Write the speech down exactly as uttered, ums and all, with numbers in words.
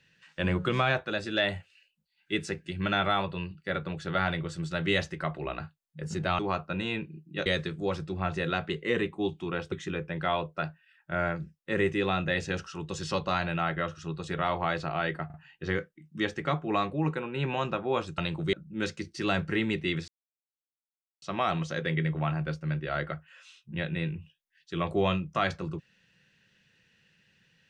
Ja niin kuin, kyllä mä ajattelen silleen itsekin, mä näen Raamatun kertomuksen vähän niin kuin semmoisena viestikapulana. Että sitä on tuhatta niin ja viety vuosituhansien läpi eri kulttuureista yksilöiden kautta, ö, eri tilanteissa. Joskus on ollut tosi sotainen aika, joskus on ollut tosi rauhaisa aika. Ja se viestikapula on kulkenut niin monta vuosita niin kuin myöskin sillain primitiivisessa maailmassa, etenkin niin kuin vanhan testamentin aika. Ja niin silloin kun on taisteltu